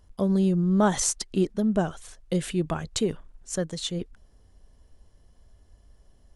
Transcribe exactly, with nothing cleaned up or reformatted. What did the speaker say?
"Only you must eat them both if you buy two," said the sheep.